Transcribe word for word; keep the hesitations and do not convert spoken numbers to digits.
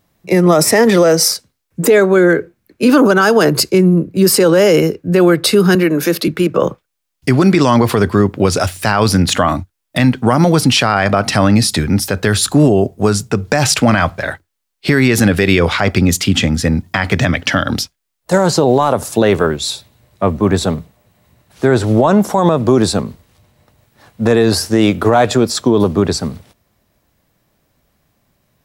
in Los Angeles, there were, even when I went in U C L A, there were two hundred fifty people. It wouldn't be long before the group was a thousand strong. And Rama wasn't shy about telling his students that their school was the best one out there. Here he is in a video hyping his teachings in academic terms. There is a lot of flavors of Buddhism. There is one form of Buddhism that is the Graduate School of Buddhism.